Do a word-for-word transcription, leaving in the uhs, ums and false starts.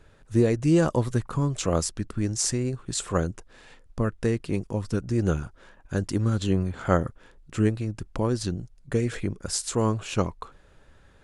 The idea of the contrast between seeing his friend partaking of the dinner and imagining her drinking the poison gave him a strong shock.